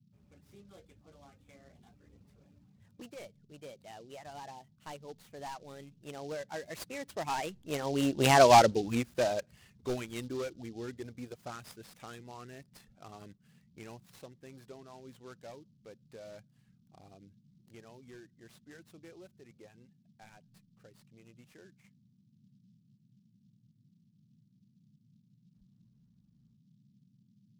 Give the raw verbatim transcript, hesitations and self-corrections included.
but it seemed like you put a lot of care and effort into it. We did, we did. Uh, we had a lot of high hopes for that one. You know, we're, our, our spirits were high. You know, we, we had a lot of belief that going into it, we were going to be the fastest time on it. Um, you know, some things don't always work out, but, uh, um, you know, your, your spirits will get lifted again at Christ Community Church.